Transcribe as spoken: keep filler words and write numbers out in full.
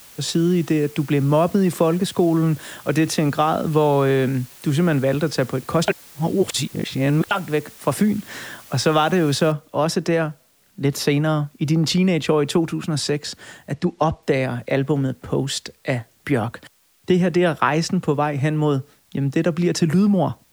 side i det, at du blev mobbet i folkeskolen, og det til en grad, hvor øh, du simpelthen valgte at tage på et kostskole langt væk fra Fyn. Og så var det jo så også der, lidt senere, i dine teenageår i to tusind og seks, at du opdager albumet Post af Bjørk. Det her, det er rejsen på vej hen mod, jamen det, der bliver til Lydmor.